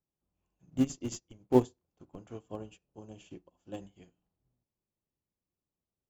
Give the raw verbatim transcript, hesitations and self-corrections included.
This is imposed to control foreign ownership of land here.